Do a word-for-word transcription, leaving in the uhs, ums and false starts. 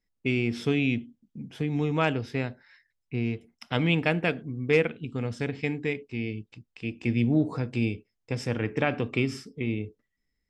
eh, soy, soy muy malo, o sea, eh, a mí me encanta ver y conocer gente que, que, que- que dibuja, que, que hace retratos, que es... eh,